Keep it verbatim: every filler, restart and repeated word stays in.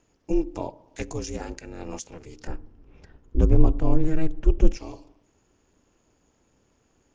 Un po' è così anche nella nostra vita. Dobbiamo togliere tutto ciò